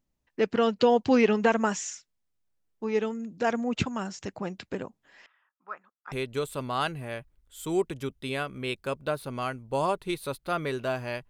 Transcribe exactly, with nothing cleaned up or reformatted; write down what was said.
De pronto pudieron dar más, pudieron dar mucho más, te cuento, pero bueno, ਇਹ ਜੋ ਸਮਾਨ ਹੈ, suit, ਜੁੱਤੀਆਂ, ਮੇਕਅਪ ਦਾ ਸਮਾਨ ਬਹੁਤ ਹੀ ਸਸਤਾ ਮਿਲਦਾ ਹੈ।